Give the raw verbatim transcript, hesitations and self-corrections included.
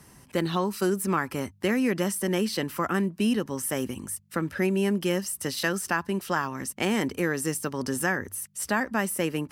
Then Whole Foods Market. They're your destination for unbeatable savings. From premium gifts to show-stopping flowers and irresistible desserts. Start by saving